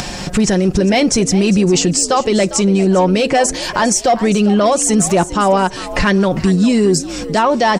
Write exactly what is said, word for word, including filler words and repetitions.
and implement it. Maybe we should stop electing new lawmakers and stop reading laws since their power cannot be used. Dauda